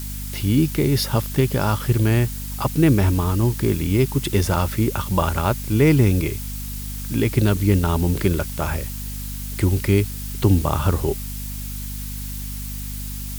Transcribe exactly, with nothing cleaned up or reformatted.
थी कि इस हफ्ते के आखिर में अपने मेहमानों के लिए कुछ इजाफी अखबारात ले लेंगे, लेकिन अब ये नामुमकिन लगता है क्योंकि तुम बाहर हो।